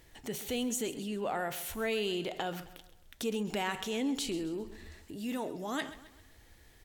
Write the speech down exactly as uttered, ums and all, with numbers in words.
the things that you are afraid of getting back into, you don't want